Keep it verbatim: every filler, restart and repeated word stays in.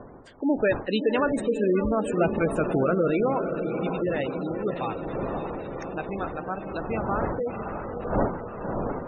Comunque, ritorniamo al discorso di Irma sull'attrezzatura. Allora, io dividerei in due parti. La prima, la parte, la prima parte